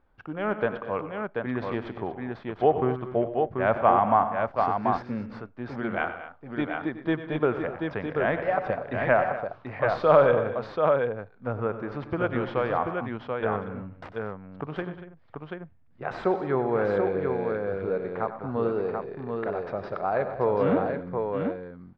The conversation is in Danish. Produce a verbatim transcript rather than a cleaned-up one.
Hvis du nævner et dansk hold, vil jeg sige F C K. Jeg bor på Østerbro, jeg er fra Amager, jeg er fra Amager, så det vil være, det vil være, det det det det vil være, tænker jeg, ikke? Det er fair, det er fair. Og så, og så, hvad hedder det, så spiller de jo så i aften. Spiller de jo så i aften. Skal du se det? Skal du se det? Jeg så jo, jeg så jo, hvad hedder det, kampen mod Galatasaray på, på